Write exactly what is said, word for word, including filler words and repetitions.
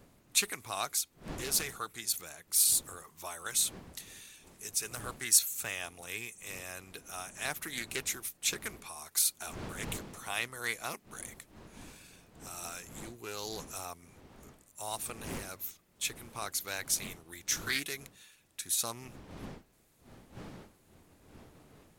Chickenpox is a herpes vex, or a virus. It's in the herpes family, and uh, after you get your chickenpox outbreak, your primary outbreak, uh, you will um, often have chickenpox vaccine retreating to some